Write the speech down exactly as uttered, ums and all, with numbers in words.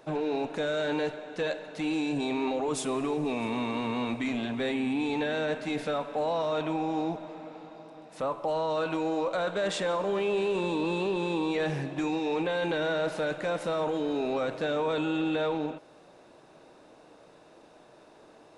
كانت تأتيهم رسلهم بالبينات فقالوا فقالوا أبشر يهدوننا فكفروا وتولوا